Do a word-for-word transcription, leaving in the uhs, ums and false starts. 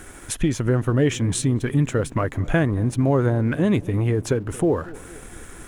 This piece of information seemed to interest my companions more than anything he had said before.